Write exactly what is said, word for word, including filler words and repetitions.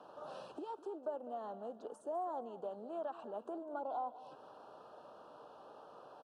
يأتي البرنامج ساندا لرحلة المرأة